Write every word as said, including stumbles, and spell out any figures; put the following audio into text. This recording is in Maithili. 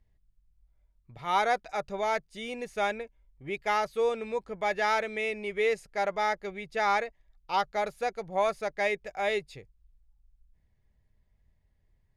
भारत अथवा चीन सन विकासोन्मुख बजारमे निवेश करबाक विचार आकर्षक भऽ सकैत अछि।